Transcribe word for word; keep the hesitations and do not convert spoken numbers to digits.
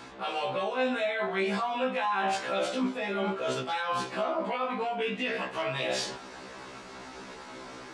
I'm gonna go in there, rehome the guides, custom fit them, because the valves that come are probably gonna be different from this.